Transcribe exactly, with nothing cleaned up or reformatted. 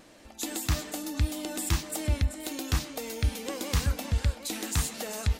Just let the music take you there. Just let